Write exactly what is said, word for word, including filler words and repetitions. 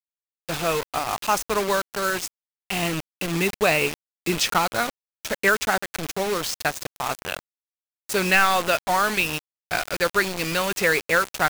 the ho- uh, hospital workers, and in Midway in Chicago, tra- air traffic controllers tested positive. So now the Army, uh, they're bringing in military air traffic